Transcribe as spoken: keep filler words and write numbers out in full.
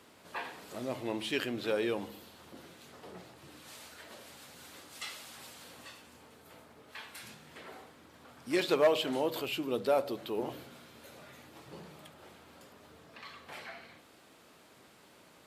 אנחנו נמשיך עם זה היום. יש דבר שמאוד חשוב לדעת אותו.